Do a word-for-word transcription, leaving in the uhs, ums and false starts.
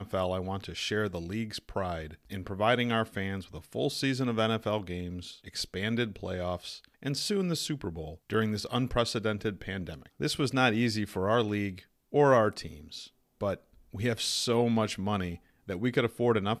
N F L, I want to share the league's pride in providing our fans with a full season of N F L games, expanded playoffs, and soon the Super Bowl during this unprecedented pandemic. This was not easy for our league or our teams, but we have so much money that we could afford enough